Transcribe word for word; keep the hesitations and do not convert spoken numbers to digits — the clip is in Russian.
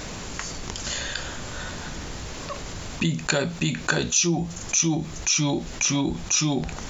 Пика Пикачу, чу чу чу чу.